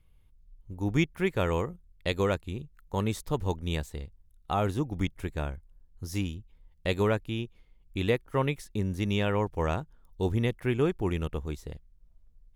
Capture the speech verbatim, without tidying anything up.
গোবিত্ৰিকাৰৰ এগৰাকী কনিষ্ঠ ভগ্নী আছে, আৰজু গোবিত্ৰিকাৰ, যি এগৰাকী ইলেক্ট্ৰনিক্স ইঞ্জিনিয়াৰৰ পৰা অভিনেত্ৰীলৈ পৰিণত হৈছে।